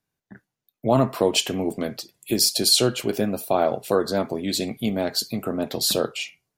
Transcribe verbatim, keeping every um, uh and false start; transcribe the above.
One approach to movement is to search within the file, for example using Emacs incremental search.